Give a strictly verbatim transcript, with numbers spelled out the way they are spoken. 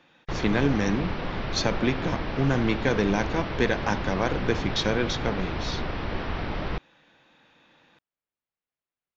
Finalment, s'aplica una mica de laca per acabar de fixar els cabells.